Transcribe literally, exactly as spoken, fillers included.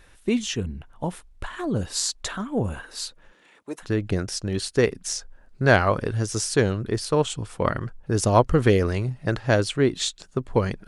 vision of palace towers with against new states. Now it has assumed a social form. It is all-prevailing and has reached the point